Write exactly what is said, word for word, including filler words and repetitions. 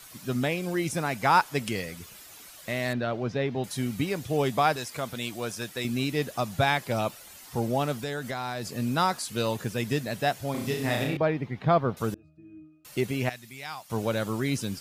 the main reason I got the gig and uh, was able to be employed by this company was that they needed a backup for one of their guys in Knoxville because they didn't, at that point, didn't have anybody that could cover for this dude if he had to be out for whatever reasons.